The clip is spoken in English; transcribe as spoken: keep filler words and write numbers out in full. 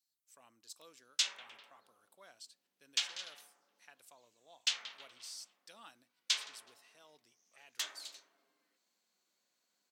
from disclosure upon a proper request, then the sheriff had to follow the law. What he's done is he's withheld the address.